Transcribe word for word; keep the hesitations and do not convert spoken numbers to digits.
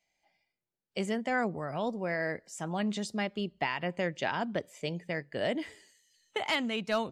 isn't there a world where someone just might be bad at their job but think they're good and they don't